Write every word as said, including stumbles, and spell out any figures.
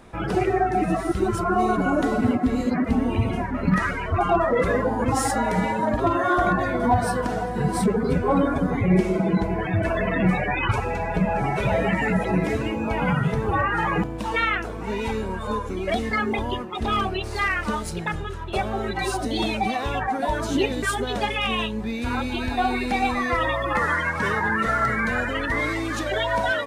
Wait lang, nag-gift pa ba? Wait lang. Kita mo, tiyak mo na yung gift. Gift daw ni Derek. Gift daw ni Derek.